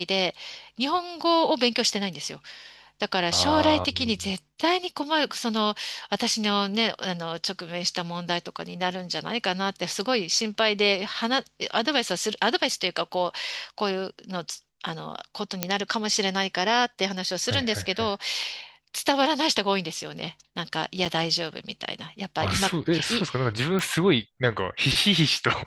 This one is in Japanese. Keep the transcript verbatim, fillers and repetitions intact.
で、日本語を勉強してないんですよ。だから将来ああ、うん。的に絶対に困る、その、私のね、あの、直面した問題とかになるんじゃないかなって、すごい心配で、はな、アドバイスをする、アドバイスというか、こう、こういうの、あの、ことになるかもしれないからって話をするんはいですけど、はいはい。伝わらない人が多いんですよね。なんか、いや、大丈夫みたいな。やっぱあ、今、そう、え、そうでい、すか。なんか自分すごい、なんか、ひしひしと